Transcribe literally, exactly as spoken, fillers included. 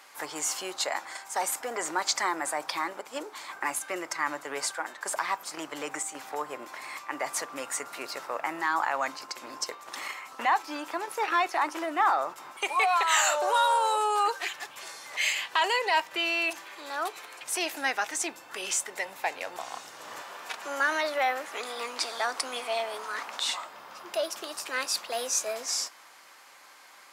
for his future. So I spend as much time as I can with him, and I spend the time at the restaurant because I have to leave a legacy for him, and that's what makes it beautiful. And now I want you to meet him. Navji, come and say hi to Auntie Lynelle. Whoa! Whoa! Hallo Nafti. Hallo. Sê vir my, wat is die beste ding van jou ma? Mama is very friendly and she loved me very much. She takes me to nice places.